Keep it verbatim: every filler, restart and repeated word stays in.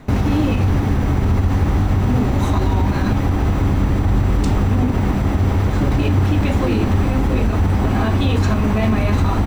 พี่หนูขอร้องนะคือพี่พี่ไปคุยพี่ไปคุยกับหัวหน้าพี่อีกครั้งได้ไหมอะคะ